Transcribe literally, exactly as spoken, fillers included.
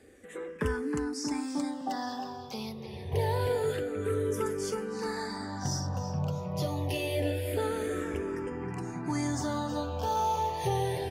I'm saying nothing. No, what you must. Don't give a fuck. Wheels on the bus.